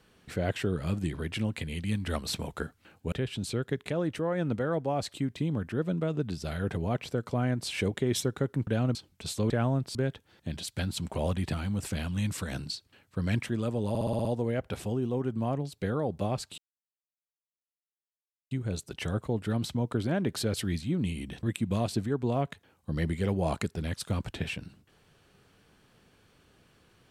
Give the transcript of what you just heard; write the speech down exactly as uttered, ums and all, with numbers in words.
manufacturer of the original Canadian drum smoker. With Competition Circuit, Kelly Troy and the Barrel Boss Q team are driven by the desire to watch their clients showcase their cooking down to slow talents a bit and to spend some quality time with family and friends. From entry level all, all the way up to fully loaded models, Barrel Boss Q has the charcoal drum smokers and accessories you need. Ricky Boss of your block, or maybe get a walk at the next competition.